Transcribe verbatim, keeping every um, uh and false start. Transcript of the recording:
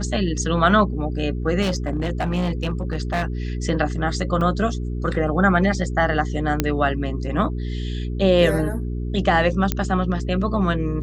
el ser humano como que puede extender también el tiempo que está sin relacionarse con otros, porque de alguna manera se está relacionando igualmente, ¿no? Eh, claro. Y cada vez más pasamos más tiempo como en